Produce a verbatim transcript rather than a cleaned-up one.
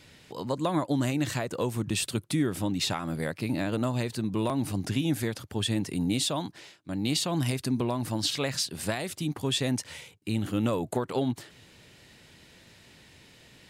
Wat langer onenigheid over de structuur van die samenwerking. Renault heeft een belang van drieënveertig procent in Nissan. Maar Nissan heeft een belang van slechts vijftien procent in Renault. Kortom,